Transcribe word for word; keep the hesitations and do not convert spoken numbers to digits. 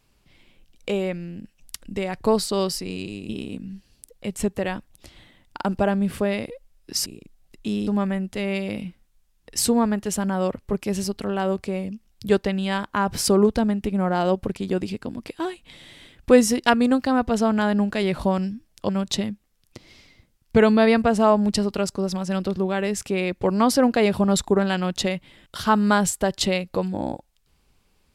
eh, de acosos y, y etcétera, para mí fue sí, y sumamente, sumamente sanador, porque ese es otro lado que yo tenía absolutamente ignorado, porque yo dije como que, ay, pues a mí nunca me ha pasado nada en un callejón o noche, pero me habían pasado muchas otras cosas más en otros lugares que por no ser un callejón oscuro en la noche, jamás taché como